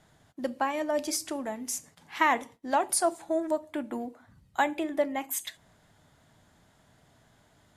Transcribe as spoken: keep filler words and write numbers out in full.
The biology students had lots of homework to do until the next